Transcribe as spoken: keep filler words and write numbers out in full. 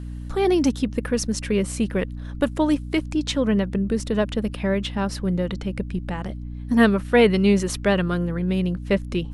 planning to keep the Christmas tree a secret, but fully fifty children have been boosted up to the carriage house window to take a peep at it, and I'm afraid the news is spread among the remaining fifty.